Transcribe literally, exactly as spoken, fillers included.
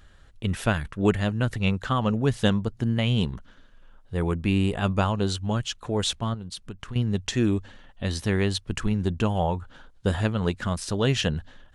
in fact, would have nothing in common with them but the name. There would be about as much correspondence between the two as there is between the dog, the heavenly constellation,